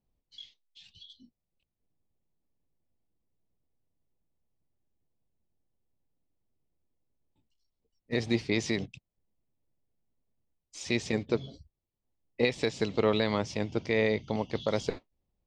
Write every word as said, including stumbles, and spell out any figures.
Es difícil. Sí, siento, ese es el problema. Siento que como que para hacer